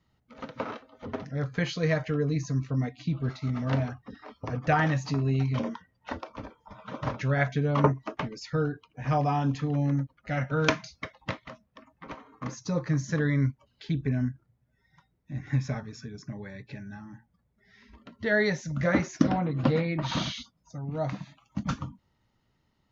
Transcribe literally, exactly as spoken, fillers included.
I officially have to release him from my keeper team. We're in a, a dynasty league. And I drafted him. He was hurt. I held on to him. Got hurt. I'm still considering keeping him. And there's obviously there's no way I can now. Darius Geis going to Gage. It's a rough,